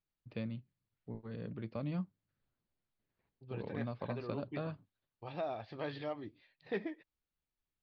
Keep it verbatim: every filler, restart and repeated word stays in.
تاني وبريطانيا. بريطانيا في وقلنا الاتحاد فرنسا الاوروبي؟ لأ. ولا تبقاش غبي.